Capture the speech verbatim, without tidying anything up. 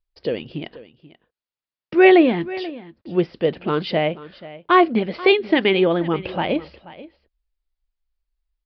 doing here. Brilliant, Brilliant, whispered Planchet. I've never seen so many all in one place.